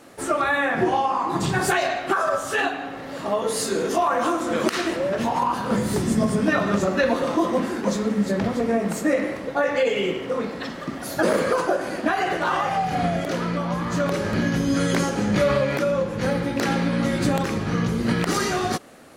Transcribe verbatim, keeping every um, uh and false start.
是喂，哇，听到啥呀？好事，好事，好事，好事，好。真的よ、真的も。お仕事に申し訳ないですね。はい、えー、どこ行く？何やってた？